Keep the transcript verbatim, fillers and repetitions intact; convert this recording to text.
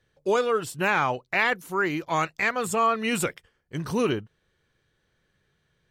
Oilers Now ad-free on Amazon Music included.